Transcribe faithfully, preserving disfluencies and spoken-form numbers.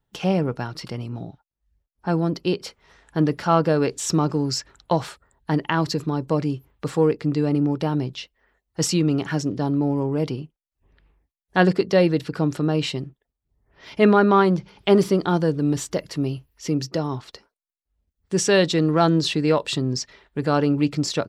care about it anymore. I want it and the cargo it smuggles off and out of my body before it can do any more damage, assuming it hasn't done more already. I look at David for confirmation. In my mind, anything other than mastectomy seems daft. The surgeon runs through the options regarding reconstructing